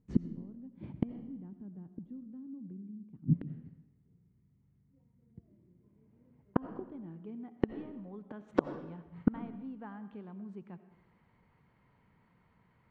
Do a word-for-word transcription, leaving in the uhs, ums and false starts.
era guidata da Giordano Bellincampi. A Copenaghen vi è molta storia, ma è viva anche la musica